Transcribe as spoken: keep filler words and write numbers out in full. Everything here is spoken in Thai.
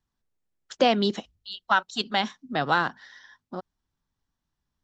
แต่มีมีความคิดไหมแบบว่า